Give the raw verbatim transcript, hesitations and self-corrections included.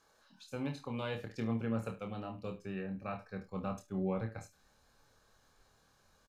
Și să admit cum noi, efectiv, în prima săptămână am tot intrat, cred că o dată pe oră, ca să